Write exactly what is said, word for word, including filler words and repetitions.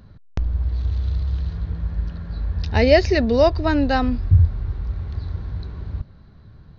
а если блок ван дам